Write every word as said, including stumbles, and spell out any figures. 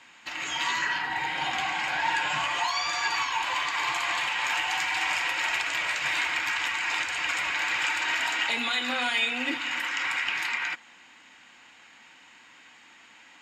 In my mind,